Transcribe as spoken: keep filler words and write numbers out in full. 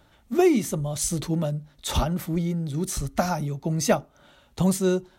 为什么使徒们传福音如此大有功效，同时